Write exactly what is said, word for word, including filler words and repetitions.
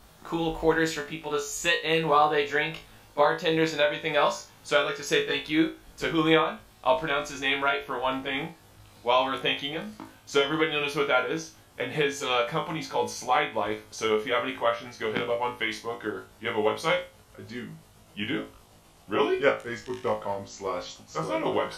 cool quarters for people to sit in while they drink, bartenders and everything else. So I'd like to say thank you to Julian. I'll pronounce his name right for one thing while we're thanking him, so everybody knows what that is. And his uh, company's called Slide Life, so if you have any questions, go hit him up on Facebook, or you have a website? I do. You do? Really? Yeah, facebook dot com slash That's not a website.